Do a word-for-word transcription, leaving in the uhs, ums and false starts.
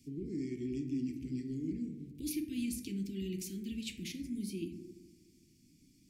О другой религии никто не говорил. После поездки Анатолий Александрович пошел в музей.